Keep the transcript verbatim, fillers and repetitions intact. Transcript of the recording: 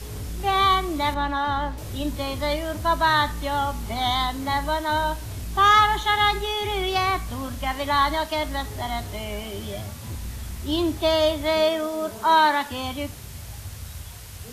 Benne van az intézőúr kabátja, benne van a páros aranygyűrűje, turkevi lánya kedves szeretője. Intéző úr, arra kérjük,